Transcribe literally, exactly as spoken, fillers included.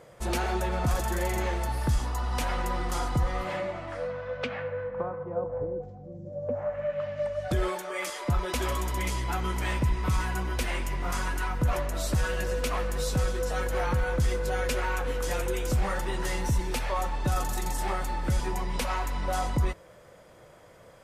Tonight I'm living my dreams. I'm living my dreams. Fuck your bitch. Do me, I'ma do me. I'ma make it mine, I'ma make it mine. I fuck the shine as a fuck the sun. Bitch, I grind, bitch, I grind. Young niggas swerving, they see me fucked up. See me swerving, girl, they want me locked up, bitch.